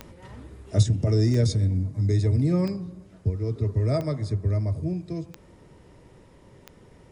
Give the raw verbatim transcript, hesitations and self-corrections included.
hace un par de días en, en Bella Unión, por otro programa, que es el programa Juntos.